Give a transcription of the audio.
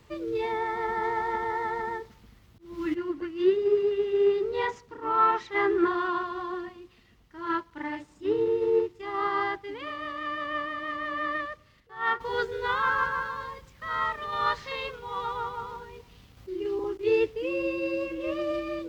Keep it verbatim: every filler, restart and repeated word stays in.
Нет у любви неспрошенной, как просить ответ, как узнать, хороший мой, любит или